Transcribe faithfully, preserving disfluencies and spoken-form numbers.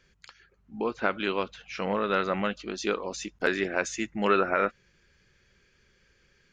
با تبلیغات شما را در زمانی که بسیار آسیب پذیر هستید مورد هدف